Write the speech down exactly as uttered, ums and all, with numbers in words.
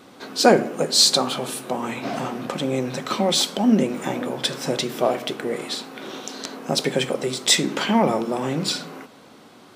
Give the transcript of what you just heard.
So let's start off by um, putting in the corresponding angle to thirty-five degrees. That's because you've got these two parallel lines